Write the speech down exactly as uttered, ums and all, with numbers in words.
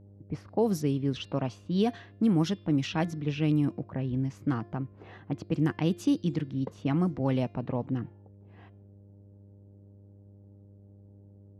Песков заявил, что Россия не может помешать сближению Украины с НАТО. А теперь на эти и другие темы более подробно.